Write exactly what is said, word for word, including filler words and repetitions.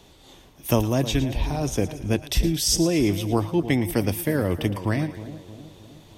The legend has it that two slaves were hoping for the pharaoh to grant